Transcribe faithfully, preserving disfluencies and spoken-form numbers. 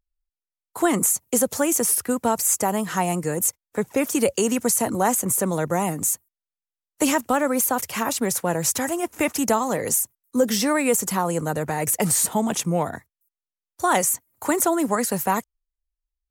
Quince is a place to scoop up stunning high-end goods for fifty to eighty percent less than similar brands. They have buttery soft cashmere sweaters starting at fifty dollars, luxurious Italian leather bags, and so much more. Plus, Quince only works with factories